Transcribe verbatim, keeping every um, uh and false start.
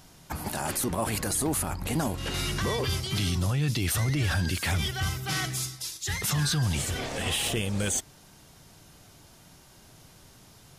Dazu brauche ich das Sofa, genau. Die neue D V D-Handycam von Sony. Shameless.